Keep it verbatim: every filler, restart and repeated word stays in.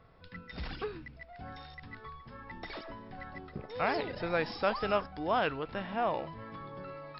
Alright, it says I sucked enough blood. What the hell?